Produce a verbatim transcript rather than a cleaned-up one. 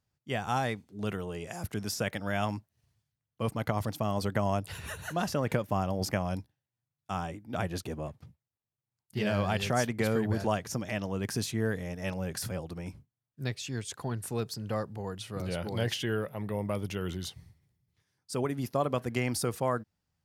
Yeah, I literally, after the second round, both my conference finals are gone. My Stanley Cup final is gone. I I just give up. You yeah, know, I tried to go with bad. like some analytics this year, and analytics failed me. Next year, it's coin flips and dartboards for us. Yeah, boys. Next year, I'm going by the jerseys. So what have you thought about the game so far?